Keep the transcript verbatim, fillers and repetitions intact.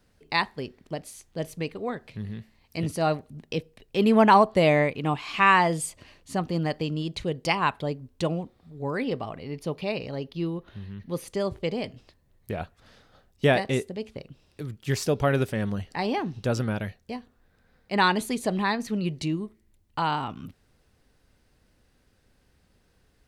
athlete. Let's let's make it work. Mm-hmm. And yeah. so if anyone out there, you know, has something that they need to adapt, like, don't worry about it. It's okay. Like, you mm-hmm. will still fit in. Yeah. Yeah. That's it, the big thing. You're still part of the family. I am. It doesn't matter. Yeah. And honestly, sometimes when you do um,